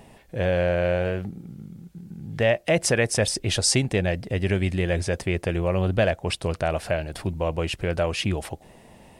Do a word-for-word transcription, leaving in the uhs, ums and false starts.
De egyszer-egyszer, és az szintén egy, egy rövid lélegzetvételű valamit, belekóstoltál a felnőtt futballba is, például Siófok.